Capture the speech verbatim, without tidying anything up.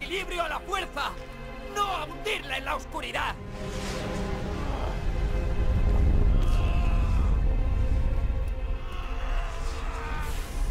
equilibrio a la fuerza, no a hundirla en la oscuridad.